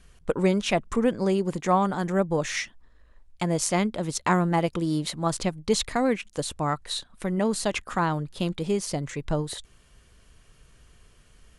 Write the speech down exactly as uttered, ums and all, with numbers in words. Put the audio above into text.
but Wrench had prudently withdrawn under a bush, and the scent of its aromatic leaves must have discouraged the sparks, for no such crown came to his sentry post.